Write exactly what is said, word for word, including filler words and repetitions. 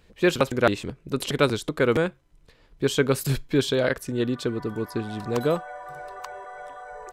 Pierwszy raz wygraliśmy. Do trzech razy sztukę robimy. Pierwszego, pierwszej akcji nie liczę, bo to było coś dziwnego.